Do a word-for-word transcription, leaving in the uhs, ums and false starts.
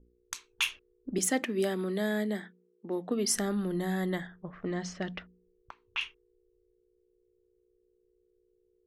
Bisatu bya munaana bw'okubisaamu munaana ofuna ssatu.